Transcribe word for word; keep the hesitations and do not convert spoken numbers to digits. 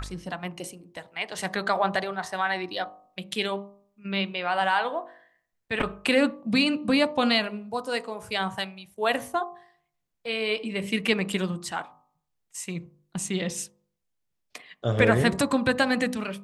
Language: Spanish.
sinceramente, sin internet. O sea, creo que aguantaría una semana y diría, me quiero, me, me va a dar algo. Pero creo, voy, voy a poner un voto de confianza en mi fuerza eh, y decir que me quiero duchar. Sí, así es. A Pero ver. acepto completamente tu respuesta.